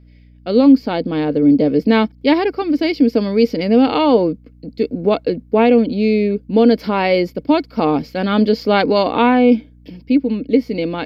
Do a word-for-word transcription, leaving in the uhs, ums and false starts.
alongside my other endeavors. Now, yeah, I had a conversation with someone recently and they were, oh, do, what, why don't you monetize the podcast? And I'm just like, well, I, people listening might